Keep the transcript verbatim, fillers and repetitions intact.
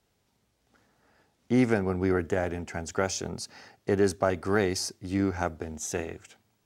Even when we were dead in transgressions, it is by grace you have been saved.